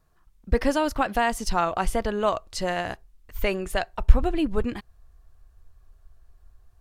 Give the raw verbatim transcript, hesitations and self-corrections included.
because I was quite versatile, I said a lot to things that I probably wouldn't